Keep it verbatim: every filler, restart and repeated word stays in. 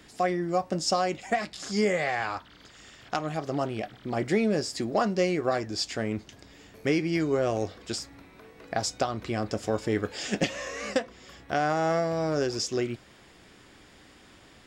fire you up inside? Heck yeah! I don't have the money yet. My dream is to one day ride this train. Maybe you will. Just ask Don Pianta for a favor. uh, there's this lady.